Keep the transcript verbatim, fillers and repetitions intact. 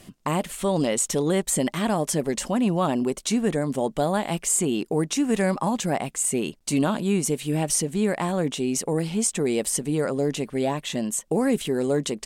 Add fullness to lips in adults over twenty-one with Juvederm Volbella X C or Juvederm Ultra X C. Do not use if you have severe allergies or a history of severe allergic reactions, or if you're allergic